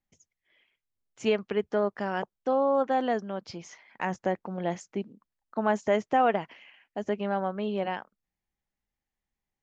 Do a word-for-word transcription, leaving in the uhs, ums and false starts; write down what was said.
Siempre tocaba todas las noches, hasta como las, ti- como hasta esta hora, hasta que mi mamá me dijera,